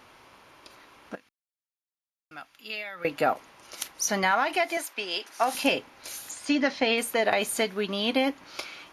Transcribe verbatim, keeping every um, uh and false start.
There we go. So now I got this bead. Okay, see the phase that I said we needed?